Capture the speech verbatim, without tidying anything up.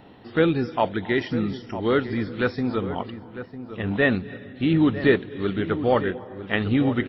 fulfilled his obligations towards these blessings or not. And then he who did will be rewarded, and he who became